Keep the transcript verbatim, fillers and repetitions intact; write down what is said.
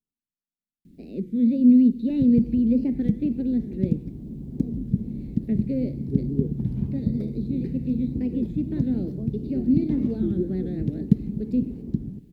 Posez une huitième et puis laissez apprêter pour la straight. Parce que c'était juste pas que c'est pas grave. Et tu es venu la voir, voir, voir.